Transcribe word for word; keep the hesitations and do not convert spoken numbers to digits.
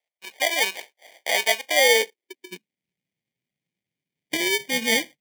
Excelente. É, deve ter. Uhum.